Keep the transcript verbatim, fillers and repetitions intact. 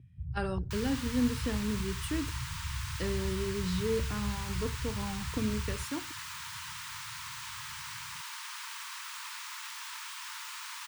Alors là, je viens de faire mes études. Euh, j'ai un doctorat en communication.